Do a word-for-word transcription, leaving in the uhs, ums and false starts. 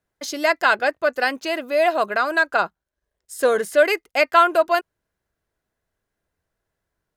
आशिल्ल्या कागदपत्रांचेर वेळ होगडाव नाका. सडसडीत अकावंट ओपन